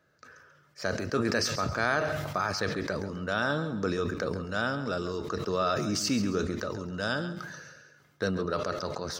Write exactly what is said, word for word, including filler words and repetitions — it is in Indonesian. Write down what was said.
Saat itu kita sepakat, Pak Asep kita undang, beliau kita undang, lalu Ketua I S I juga kita undang, dan beberapa tokoh